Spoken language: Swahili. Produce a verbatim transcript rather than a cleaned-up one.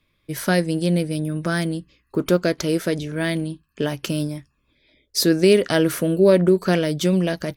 vifaa vingine vya nyumbani kutoka taifa jirani la Kenya. Sudhir alifungua duka la jumla katika